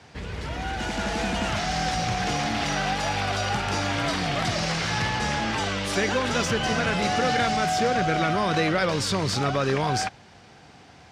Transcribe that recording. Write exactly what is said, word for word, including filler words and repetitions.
Seconda settimana di programmazione per la nuova dei Rival Sons, Nobody Wants